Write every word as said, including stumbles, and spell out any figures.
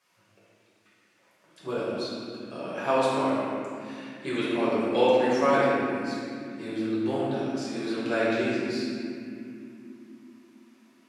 What else? Uh, House Party. He was part of all three Friday movies. He was in the Boondocks. He was in Black Jesus.